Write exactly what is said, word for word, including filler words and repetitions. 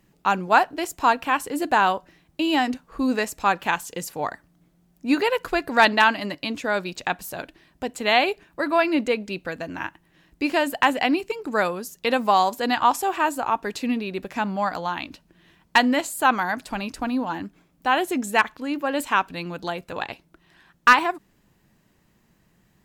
on what this podcast is about and who this podcast is for. You get a quick rundown in the intro of each episode, but today we're going to dig deeper than that. Because as anything grows, it evolves, and it also has the opportunity to become more aligned. And this summer of twenty twenty-one, that is exactly what is happening with Light the Way. I have